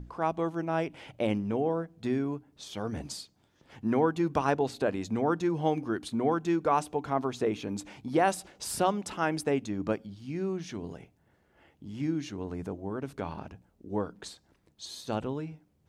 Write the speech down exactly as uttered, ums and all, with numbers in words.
crop overnight, and nor do sermons, nor do Bible studies, nor do home groups, nor do gospel conversations. Yes, sometimes they do, but usually, usually the Word of God works subtly